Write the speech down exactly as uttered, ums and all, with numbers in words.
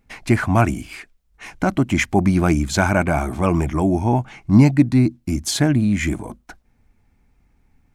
těch malých. Ta totiž pobývají v zahradách velmi dlouho, někdy i celý život.